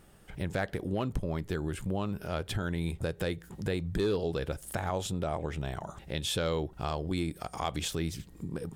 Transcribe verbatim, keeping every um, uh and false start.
In fact, at one point, there was one attorney that they they billed at one thousand dollars an hour. And so uh, we obviously